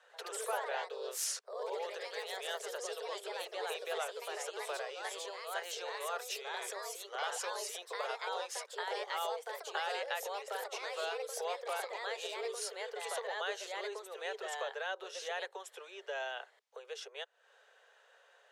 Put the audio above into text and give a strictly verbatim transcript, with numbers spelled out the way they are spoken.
Metros quadrados. Outra empreendimento está sendo construído em Bela Vista do Paraíso, na região norte. Lá são cinco barracões, área administrativa, Copa e Rios, que somam mais de dois mil metros quadrados de área construída. O investimento